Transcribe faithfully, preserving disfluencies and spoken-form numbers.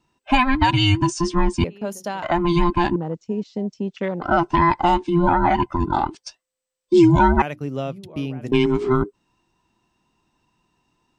Hey everybody, this is Rosie Acosta. I'm a yoga and meditation teacher and author of You Are Radically Loved. You Are Radically Loved being the name of her